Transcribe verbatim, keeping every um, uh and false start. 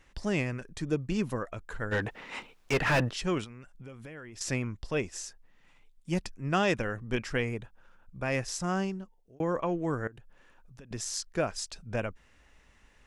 plan to the beaver occurred. It had chosen the very same place. Yet neither betrayed, by a sign or a word, the disgust that a